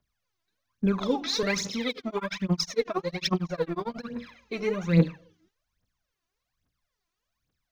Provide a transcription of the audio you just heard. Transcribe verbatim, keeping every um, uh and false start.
Le groupe se laisse lyriquement influencer par des légendes allemandes et des nouvelles.